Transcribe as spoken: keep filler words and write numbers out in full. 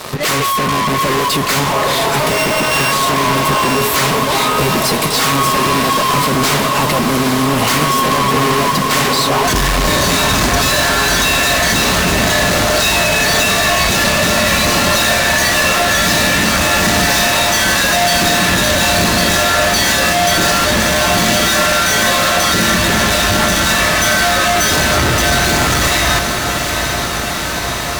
First time I never let you go. I can pick a place you ain't never been before. Baby, take a chance that you never ever know. I got money in my hands that I really like to play, so